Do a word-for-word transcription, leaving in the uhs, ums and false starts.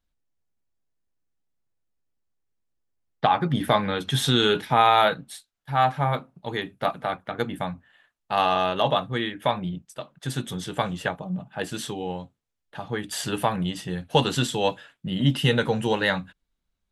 打个比方呢，就是他他他，OK，打打打个比方啊、老板会放你早，就是准时放你下班吗？还是说他会迟放你一些，或者是说你一天的工作量？